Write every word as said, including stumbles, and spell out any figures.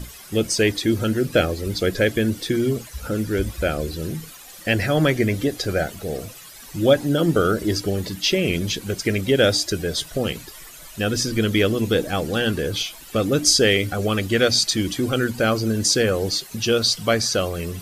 let's say two hundred thousand. So I type in two hundred thousand. And how am I going to get to that goal? What number is going to change that's going to get us to this point? Now this is going to be a little bit outlandish, but let's say I want to get us to two hundred thousand in sales just by selling